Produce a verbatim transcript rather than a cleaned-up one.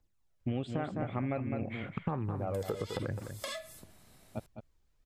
موسى محمد نوح. محمد عليه الصلاة والسلام.